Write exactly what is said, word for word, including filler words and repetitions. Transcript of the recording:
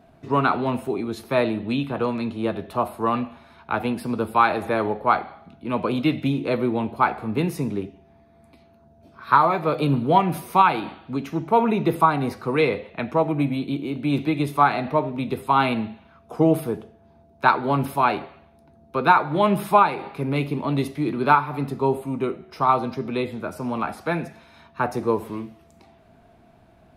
His run at one forty was fairly weak. I don't think he had a tough run. I think some of the fighters there were quite, you know, but he did beat everyone quite convincingly. However, in one fight, which would probably define his career and probably be, it'd be his biggest fight and probably define Crawford, that one fight. But that one fight can make him undisputed without having to go through the trials and tribulations that someone like Spence had to go through.